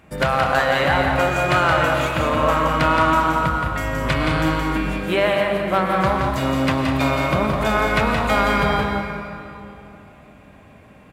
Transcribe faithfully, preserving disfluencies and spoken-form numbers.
Ale ja to знаешь, что она ебанута.